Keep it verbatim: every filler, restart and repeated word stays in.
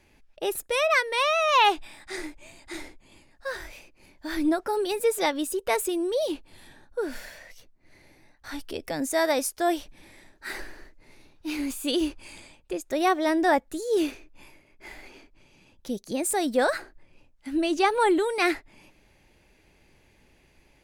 ¡Espérame! Ay, no comiences la visita sin mí. Uf. Ay, qué cansada estoy. Sí, te estoy hablando a ti. ¿Que quién soy yo? Me llamo Luna.